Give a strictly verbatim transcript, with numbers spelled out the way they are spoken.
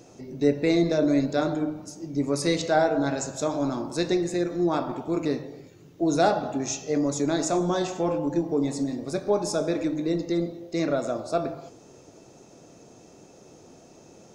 Dependa, no entanto, de você estar na recepção ou não. Você tem que ser um hábito, porque os hábitos emocionais são mais fortes do que o conhecimento. Você pode saber que o cliente tem, tem razão, sabe?